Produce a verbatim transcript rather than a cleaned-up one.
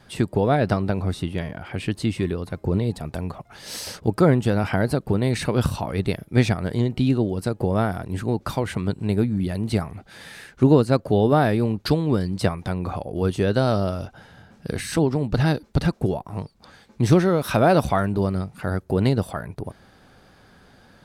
去国外当单口喜剧演员，还是继续留在国内讲单口？我个人觉得还是在国内稍微好一点。为啥呢？因为第一个，我在国外啊，你说我靠什么哪个语言讲呢？如果我在国外用中文讲单口，我觉得呃受众不太不太广。你说是海外的华人多呢，还是国内的华人多？